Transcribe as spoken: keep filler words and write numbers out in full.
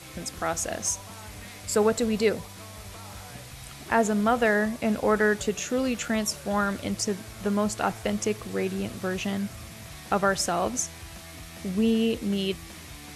process. So what do we do? As a mother, in order to truly transform into the most authentic, radiant version of ourselves, we need